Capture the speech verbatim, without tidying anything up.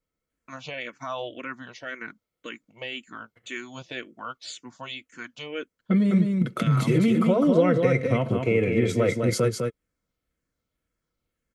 understanding of how whatever you're trying to like make or do with it works before you could do it. I mean, I mean, um, I mean clones aren't that complicated. It's like, it's like, it's like